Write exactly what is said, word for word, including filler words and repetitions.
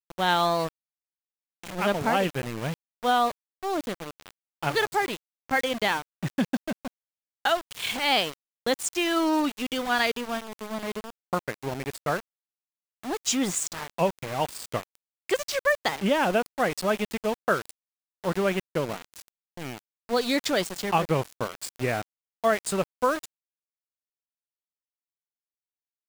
Well, we're I'm alive party. Anyway. Well, relatively. We're going to party. Partying down. Okay. Let's do, you do one, I do one, you do one, I do one. Perfect. You want me to start? I want you to start. Okay, I'll start. Because it's your birthday. Yeah, that's right. So I get to go first. Or do I get to go last? Hmm. Well, your choice. It's your I'll birthday. Go first. Yeah. All right. So the first